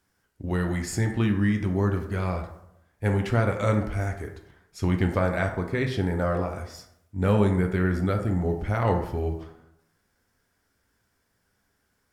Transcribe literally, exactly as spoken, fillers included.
where we simply read the Word of God and we try to unpack it so we can find application in our lives, knowing that there is nothing more powerful